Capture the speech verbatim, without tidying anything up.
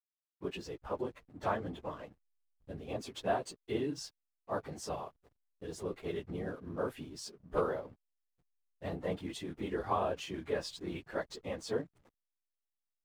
which is a public diamond mine? And the answer to that is Arkansas. It is located near Murfreesboro. And thank you to Peter Hodge, who guessed the correct answer.